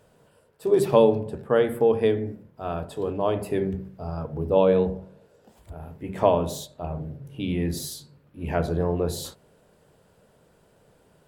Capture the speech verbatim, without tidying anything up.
to his home to pray for him, uh, to anoint him uh, with oil, uh, because um, he is he has an illness.